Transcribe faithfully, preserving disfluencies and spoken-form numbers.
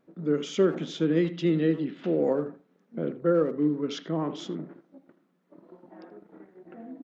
the circuits in eighteen eighty-four at Baraboo, Wisconsin.